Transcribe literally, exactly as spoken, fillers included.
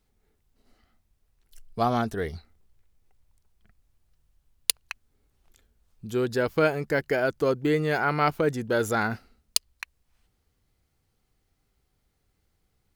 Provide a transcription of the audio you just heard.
one one three. Dzodzeƒe ŋkeke etɔ̃ gbee nye ama ƒe dzigbezã.